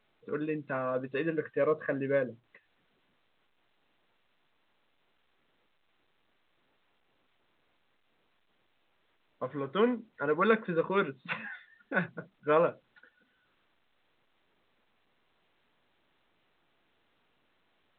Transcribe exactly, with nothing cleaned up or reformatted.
تقول لي انت بتعيد الاختيارات، خلي بالك. افلاطون، انا بقول لك فيثاغورس. غلط.